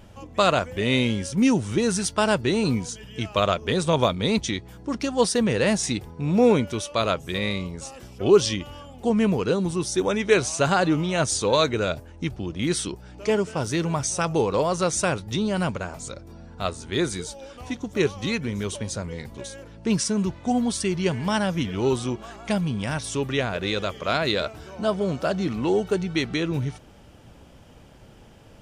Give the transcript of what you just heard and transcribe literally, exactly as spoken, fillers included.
Parabéns, mil vezes parabéns! E parabéns novamente, porque você merece muitos parabéns! Hoje comemoramos o seu aniversário, minha sogra, e por isso quero fazer uma saborosa sardinha na brasa. Às vezes, fico perdido em meus pensamentos, pensando como seria maravilhoso caminhar sobre a areia da praia, na vontade louca de beber um refrigerante